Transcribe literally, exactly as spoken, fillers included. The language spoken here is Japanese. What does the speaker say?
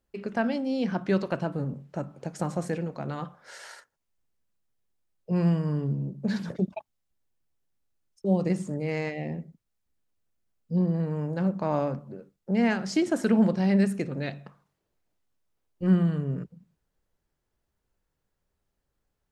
いくために発表とか多分た、たくさんさせるのかな。うん。そうですね。うん。なんか、ね、審査する方も大変ですけどね。うん。